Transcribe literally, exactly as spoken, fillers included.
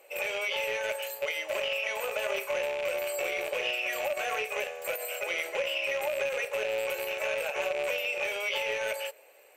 New Year, we wish you a Merry Christmas. We wish you a Merry Christmas. We wish you a Merry Christmas and a Happy New Year.